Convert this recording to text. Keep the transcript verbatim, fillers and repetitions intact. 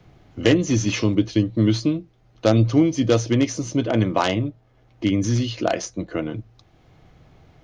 Wenn Sie sich schon betrinken müssen, dann tun Sie das wenigstens mit einem Wein, den Sie sich leisten können.